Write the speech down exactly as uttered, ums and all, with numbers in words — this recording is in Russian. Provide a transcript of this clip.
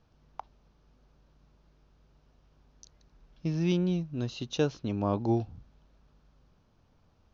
извини но сейчас не могу